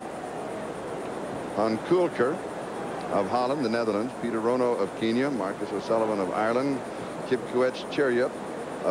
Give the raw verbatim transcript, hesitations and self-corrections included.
On Koolker of Holland, the Netherlands, Peter Rono of Kenya, Marcus O'Sullivan of Ireland, Kipkoech Cheruiyot